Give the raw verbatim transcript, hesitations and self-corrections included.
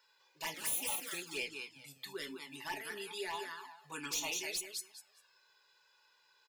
Galizia gehien dituen bigarren hiria Buenos Aires